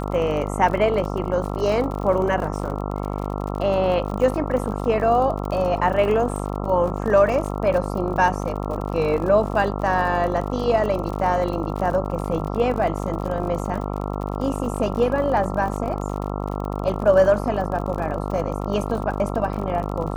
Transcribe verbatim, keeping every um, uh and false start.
este, saber elegirlos bien por una razón. Eh, yo siempre sugiero eh, arreglos con flores, pero sin base, porque no falta la tía, la invitada, el invitado que se lleva el centro de mesa, y si se llevan las bases, el proveedor se las va a cobrar a ustedes, y esto, esto va a generar costo.